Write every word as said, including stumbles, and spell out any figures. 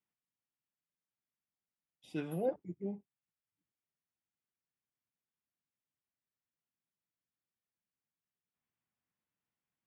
C'est vrai, Coco?